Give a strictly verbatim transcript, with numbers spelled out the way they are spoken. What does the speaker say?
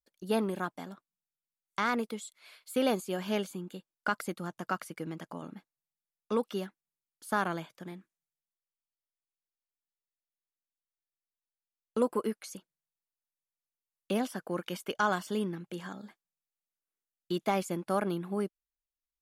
Jenni Rapelo. Äänitys Silensio Helsinki kaksituhattakaksikymmentäkolme. Lukija Saara Lehtonen. Luku yksi. Elsa kurkisti alas linnan pihalle. Itäisen tornin huippu